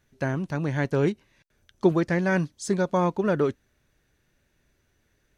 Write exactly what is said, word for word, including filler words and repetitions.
tám tháng mười hai tới. Cùng với Thái Lan, Singapore cũng là đội